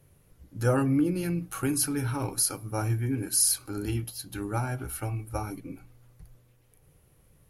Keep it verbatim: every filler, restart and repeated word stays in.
The Armenian princely house of Vaivunis believed to derive from Vagn.